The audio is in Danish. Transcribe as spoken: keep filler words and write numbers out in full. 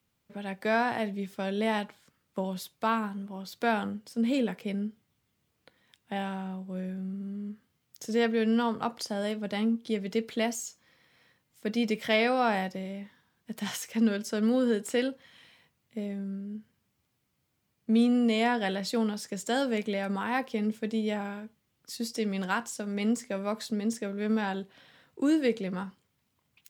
der gør, at vi får lært vores barn, vores børn, sådan helt at kende. Og, øh, så det er jeg blevet enormt optaget af, hvordan giver vi det plads? Fordi det kræver, at, øh, at der skal noget tålmodighed til. Øh, mine nære relationer skal stadigvæk lære mig at kende, fordi jeg synes, det er min ret som menneske og voksen menneske at blive ved med at udvikle mig.